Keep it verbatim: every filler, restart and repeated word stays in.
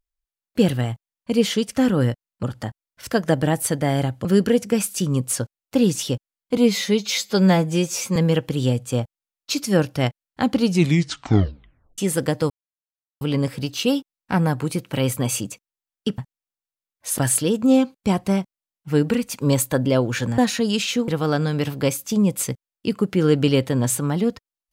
Первое. Решить второе аэропорта. Как добраться до аэропорта. Выбрать гостиницу. Третье. Решить, что надеть на мероприятие. Четвертое. Определить из заготовленных речей она будет произносить. И последнее, пятое. Выбрать место для ужина. Наша еще выбрала номер в гостинице и купила билеты на самолет